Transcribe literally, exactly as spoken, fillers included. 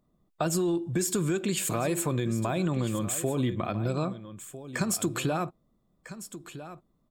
Also bist du wirklich frei von den Meinungen und Vorlieben anderer? Kannst du klar, kannst du klar